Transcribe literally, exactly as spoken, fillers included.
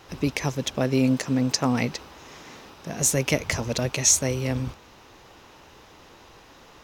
be covered by the incoming tide. But as they get covered, I guess they um,